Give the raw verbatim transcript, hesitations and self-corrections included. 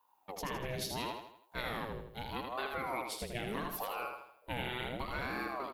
Obviously, um, everyone's together for, and, um,